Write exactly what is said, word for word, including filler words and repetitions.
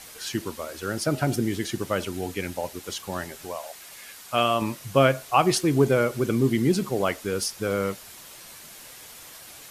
supervisor. And sometimes the music supervisor will get involved with the scoring as well. Um, but obviously with a, with a movie musical like this, the,